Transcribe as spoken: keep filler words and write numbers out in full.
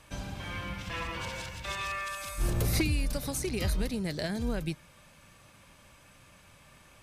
في تفاصيل أخبارنا الآن وبالتالي